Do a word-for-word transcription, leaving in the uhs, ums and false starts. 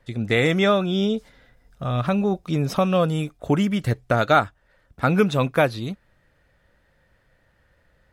지금 네 명이 어, 한국인 선원이 고립이 됐다가 방금 전까지